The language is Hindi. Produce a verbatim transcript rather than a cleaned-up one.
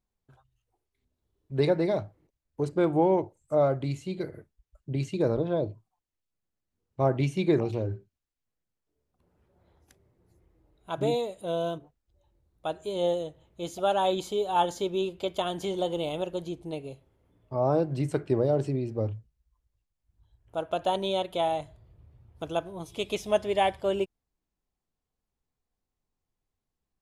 देखा देखा। उसमें वो डीसी का, डीसी का था ना शायद। हाँ डीसी का था शायद। अबे अ, पत, अ, इस बार आई सी आरसीबी के चांसेस लग रहे हैं मेरे को जीतने के। हाँ जीत सकती है भाई आरसीबी इस बार। पर पता नहीं यार क्या है, मतलब उसकी किस्मत विराट कोहली